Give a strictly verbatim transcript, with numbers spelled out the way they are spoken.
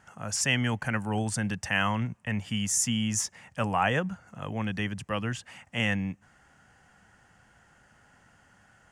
uh, Samuel kind of rolls into town, and he sees Eliab, uh, one of David's brothers, and